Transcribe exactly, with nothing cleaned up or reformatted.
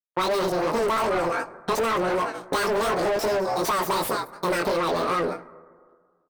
Right now, he's doing a whole lot of that's not one that, that's now the whole team and Charles Bassett, in my opinion, right now. Um,